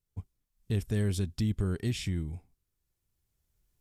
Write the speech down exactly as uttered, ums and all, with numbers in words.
if there's a deeper issue